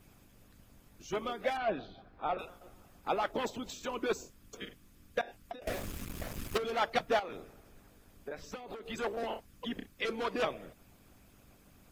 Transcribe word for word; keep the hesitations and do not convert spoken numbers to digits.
Je m'engage à, à la construction de, de la capitale, des centres qui seront équipés et modernes,